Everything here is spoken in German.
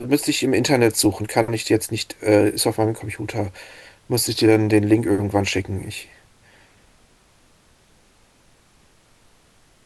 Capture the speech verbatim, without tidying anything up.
müsste ich im Internet suchen, kann ich jetzt nicht, äh, ist auf meinem Computer. Müsste ich dir dann den Link irgendwann schicken. Ich